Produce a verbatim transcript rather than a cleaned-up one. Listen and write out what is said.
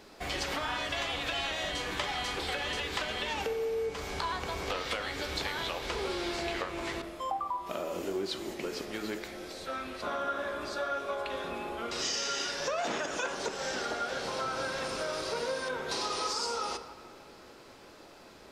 Very good teams off. Uh, Lewis will play some music. Sometimes I look in